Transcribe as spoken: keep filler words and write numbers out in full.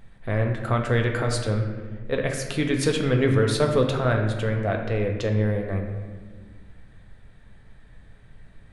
and, contrary to custom, it executed such a maneuver several times during that day of January ninth.